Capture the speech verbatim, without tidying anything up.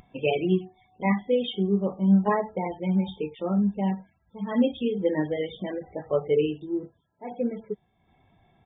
نگریست لحظه شروع رو انقدر در ذهنش تکرار میکرد که همه چیز به نظرش نه مثل خاطره دور بلکه مثل